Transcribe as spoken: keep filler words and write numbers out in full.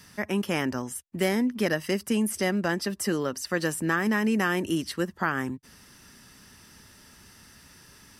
and candles. Then get a fifteen-stem bunch of tulips for just nine ninety-nine each with Prime.